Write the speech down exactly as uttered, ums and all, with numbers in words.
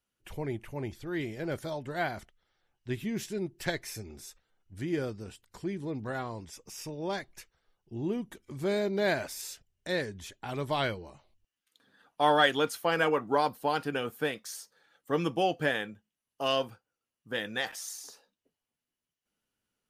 twenty twenty-three N F L Draft, the Houston Texans, via the Cleveland Browns, select Luke Van Ness, edge out of Iowa. All right, let's find out what Rob Fontenot thinks from the bullpen of Van Ness.